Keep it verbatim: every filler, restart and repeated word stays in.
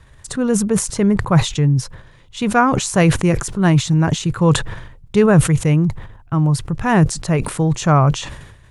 To Elizabeth's timid questions, she vouchsafed the explanation that she could do everything and was prepared to take full charge.